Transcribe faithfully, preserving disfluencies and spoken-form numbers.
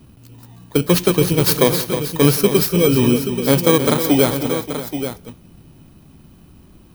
Quel posto così nascosto, conosciuto solo a lui, era stato trafugato.